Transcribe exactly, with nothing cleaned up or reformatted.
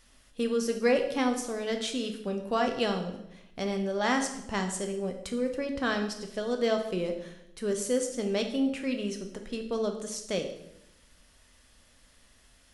He was a great counselor and a chief when quite young, and in the last capacity went two or three times to Philadelphia to assist in making treaties with the people of the state.